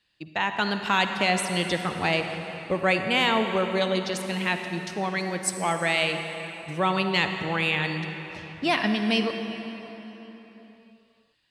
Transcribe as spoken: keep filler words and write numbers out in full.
Be back on the podcast in a different way. But right now, we're really just going to have to be touring with Soiree, growing that brand. Yeah, I mean, maybe